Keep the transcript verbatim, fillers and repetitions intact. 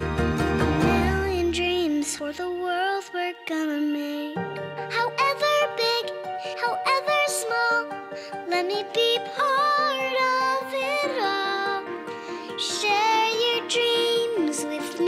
A million dreams for the world we're gonna make. However big, however small, let me be part of it all. Share your dreams with me.